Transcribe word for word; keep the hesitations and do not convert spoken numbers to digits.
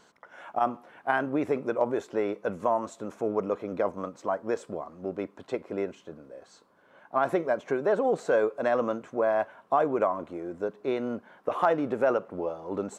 Um, and we think that obviously advanced and forward-looking governments like this one will be particularly interested in this. And I think that's true. There's also an element where I would argue that in the highly developed world, and